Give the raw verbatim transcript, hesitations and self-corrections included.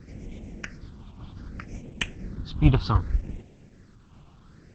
Speed of sound.